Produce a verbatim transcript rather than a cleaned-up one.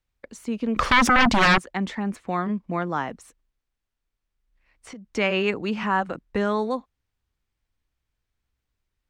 so you can close more deals and transform more lives. Today we have Bill